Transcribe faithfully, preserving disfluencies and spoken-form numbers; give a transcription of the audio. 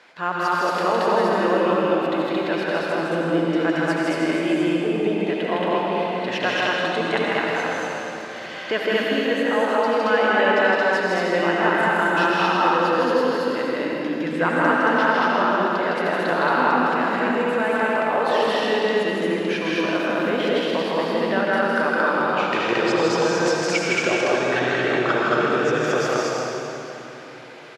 Papst vor tausenden auf den Petersplatz und den traditionellen Leben der Torte der Stadt und der Piazza. Der Verlieb ist auch Thema in der traditionellen Weihnachtsansprache des Bundespräsidenten. Die gesamte Ansprache wird erst heute Abend im Fernsehen gezeigt, aber Ausschnitte sind eben schon veröffentlicht aus den Bildern der Zuckermarsch. Der Petersplatz spricht auch eine Kirche und Kraft.